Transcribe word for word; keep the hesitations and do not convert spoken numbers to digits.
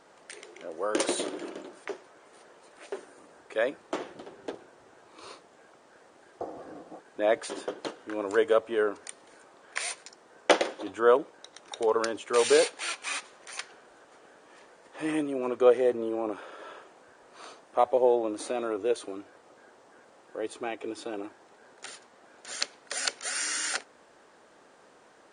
That works. Okay. Next, you want to rig up your, your drill, quarter inch drill bit. And you want to go ahead and you want to pop a hole in the center of this one, right smack in the center.